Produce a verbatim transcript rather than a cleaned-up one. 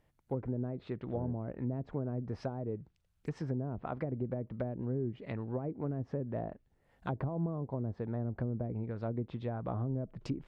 working the night shift at Walmart, and that's when I decided, this is enough. I've got to get back to Baton Rouge. And right when I said that, I called my uncle and I said, man, I'm coming back. And he goes, I'll get you a job. I hung up the t-